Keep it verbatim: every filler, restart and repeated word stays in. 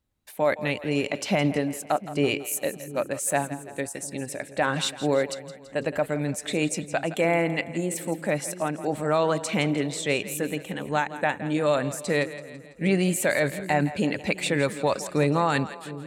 fortnightly attendance updates. It's got this, um, there's this, you know, sort of dashboard that the government's created. But again, these focus on overall attendance rates, so they kind of lack that nuance to really sort of um, paint a picture of what's going on.